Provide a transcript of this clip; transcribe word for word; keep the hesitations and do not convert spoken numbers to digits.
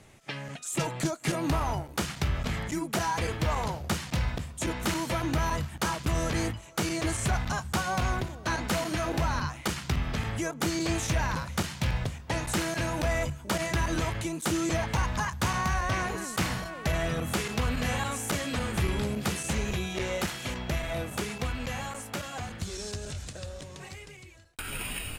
So come on, you got it wrong. To prove I'm right, I put it in a song. I don't know why you're being shy and turn away when I look into your eyes. Everyone else in the room can see it. Everyone else but you.